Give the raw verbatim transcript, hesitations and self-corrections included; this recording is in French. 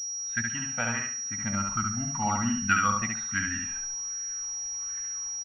Ce qu'il fallait, c'est que notre goût pour lui devint exclusif.